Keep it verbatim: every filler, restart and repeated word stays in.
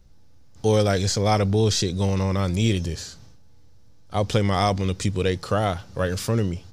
or like it's a lot of bullshit going on. I needed this. I'll play my album to people, they cry right in front of me.